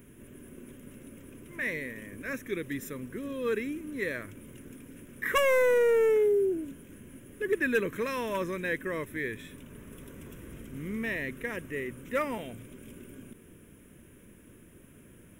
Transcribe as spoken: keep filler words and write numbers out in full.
Man, that's gonna be some good eating, yeah. Cool! Look at the little claws on that crawfish. Man, god they don't.